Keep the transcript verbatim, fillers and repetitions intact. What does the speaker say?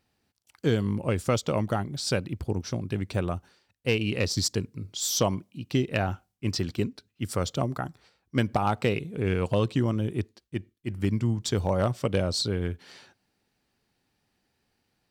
øhm, og i første omgang sat i produktion det, vi kalder A I-assistenten, som ikke er intelligent i første omgang, men bare gav øh, rådgiverne et, et, et vindue til højre for deres, øh,